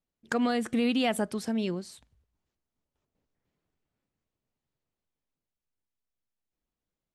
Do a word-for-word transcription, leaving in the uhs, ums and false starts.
¿Cómo describirías a tus amigos?